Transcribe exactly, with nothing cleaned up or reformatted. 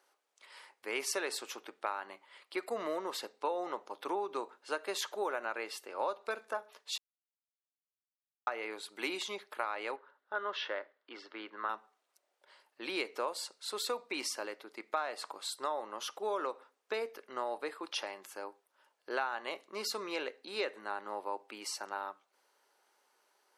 Vesele sociotipane, che comunu se pouno potrudu, za che scuola nareste odperta, spajajo z bližnjih krajev, a no še iz Vidma. Lietos su se upisale tutti paesko osnovno školu pet novih učencev. Lane niso imeli jedna nova upisana.